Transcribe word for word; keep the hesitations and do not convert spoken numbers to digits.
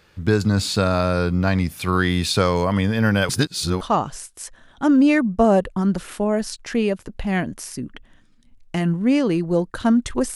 Business uh, ninety-three. So, I mean, the internet... Costs a mere bud on the forest tree of the parent suit, and really will come to a